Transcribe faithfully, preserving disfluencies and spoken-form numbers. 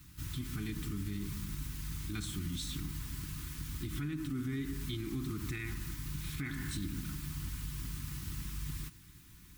qu'il fallait trouver la solution. Il fallait trouver une autre terre fertile.